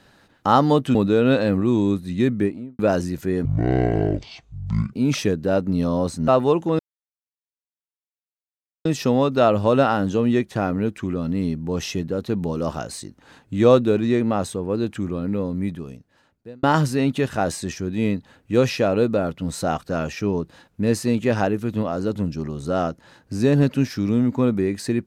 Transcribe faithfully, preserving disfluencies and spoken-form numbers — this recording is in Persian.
اما تو مدرن امروز دیگه به این وظیفه این شدت نیاز نداره. تصور کنید شما در حال انجام یک تمرین طولانی با شدت بالا هستید یا دارید یک مسافت طولانی رو میدوید. به محض اینکه خسته شدین یا شرایط براتون سخت‌تر شد، مثل اینکه حریفتون ازتون جلو زد، ذهنتون شروع میکنه به یک سری